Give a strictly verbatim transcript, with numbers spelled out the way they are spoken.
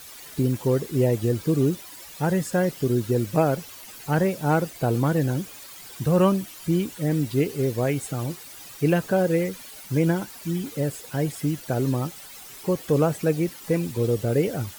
Pin code ᱮᱭᱟᱭ ᱜᱮᱞ ᱛᱩᱨᱩᱭ, ᱟᱨᱮ ᱥᱟᱭ ᱛᱩᱨᱩᱭ ᱜᱮᱞ ᱵᱟᱨ ᱟᱨᱮ ᱟᱨ ᱛᱟᱞᱢᱟ ᱨᱮᱱᱟᱜ ᱫᱷᱚᱨᱚᱱ ᱯᱤ ᱮᱢ ᱡᱮ ᱮ ᱳᱣᱟᱭ ᱥᱟᱶ ᱮᱞᱟᱠᱟᱨᱮ ᱢᱮᱱᱟᱜ ᱤ ᱮᱥ ᱟᱭ ᱥᱤ ᱛᱟᱞᱢᱟ ᱠᱚ ᱛᱚᱞᱟᱥ ᱞᱟᱹᱜᱤᱫ ᱛᱮᱢ ᱜᱚᱲᱚ ᱫᱟᱲᱮᱭᱟᱜᱼᱟ ?